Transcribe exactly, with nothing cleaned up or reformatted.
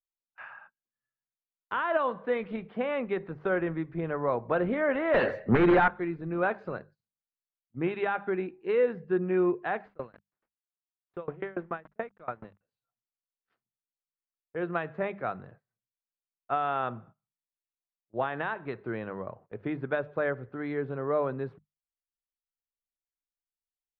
I don't think he can get the third M V P in a row, but here it is. Mediocrity is the new excellence. Mediocrity is the new excellence. So here's my take on this. Here's my take on this. Um, why not get three in a row? If he's the best player for three years in a row in this